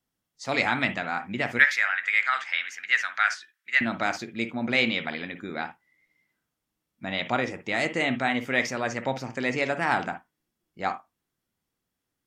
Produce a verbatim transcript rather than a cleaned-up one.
Se oli hämmentävää. Mitä Phyrexialainen tekee Kaldheimissa, miten se on päässyt, miten ne on päässyt liikkumaan Blainien välillä nykyään. Menee pari settiä eteenpäin, niin Phyrexialaisia popsahtelee sieltä täältä. Ja